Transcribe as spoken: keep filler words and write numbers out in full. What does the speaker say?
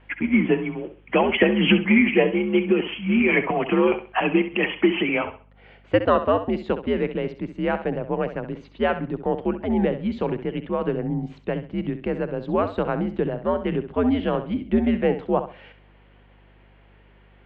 puis des animaux. Donc, ça nous oblige d'aller négocier un contrat avec la S P C A. Cette entente mise sur pied avec la S P C A afin d'avoir un service fiable de contrôle animalier sur le territoire de la municipalité de Casabazois sera mise de l'avant dès le premier janvier deux mille vingt-trois.